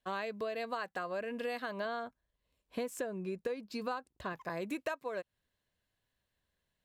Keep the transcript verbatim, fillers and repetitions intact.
काय बरें वातावरण रे हांगां. हें संगीतय जिवाक थाकाय दिता पळय.